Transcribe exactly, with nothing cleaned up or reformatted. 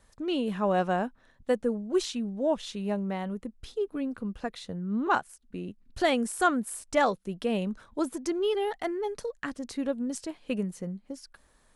me, however, that the wishy-washy young man with the pea-green complexion must be playing some stealthy game was the demeanour and mental attitude of Mister Higginson, his